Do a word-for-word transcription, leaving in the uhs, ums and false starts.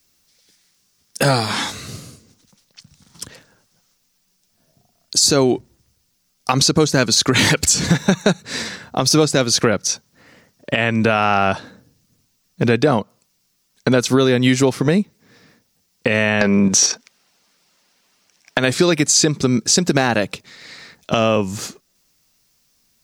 Uh, so I'm supposed to have a script. I'm supposed to have a script. And uh, and I don't. And that's really unusual for me. And and I feel like it's symptom symptomatic of